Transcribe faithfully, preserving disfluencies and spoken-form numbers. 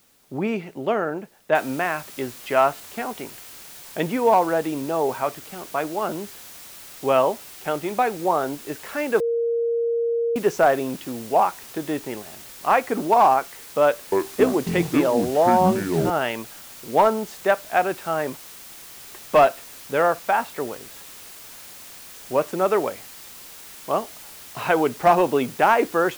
We learned that math is just counting. And you already know how to count by ones. Well, counting by ones is kind of deciding to walk to Disneyland. I could walk, but it would take me a long time, one step at a time. But there are faster ways. What's another way? Well, I would probably die first